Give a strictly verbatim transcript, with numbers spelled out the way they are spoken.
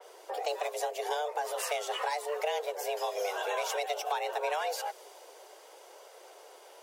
que tem previsão de rampas, ou seja, traz um grande desenvolvimento. O investimento é de quarenta milhões.